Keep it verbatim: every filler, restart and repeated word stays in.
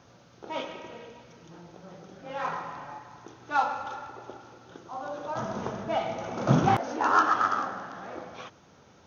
Hey, get out. Go. All those cars? Okay. Yes.